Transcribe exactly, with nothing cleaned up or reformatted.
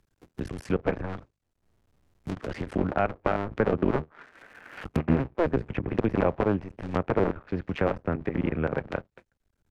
es un estilo persa, así full arpa, pero duro. Pues se escucha un poquito pixelado por el sistema, pero se escucha bastante bien, la verdad.